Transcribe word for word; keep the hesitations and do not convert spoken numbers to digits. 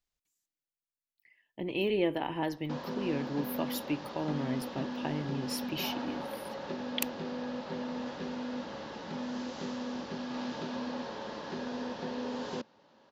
An area that has been cleared will first be colonized by pioneer species.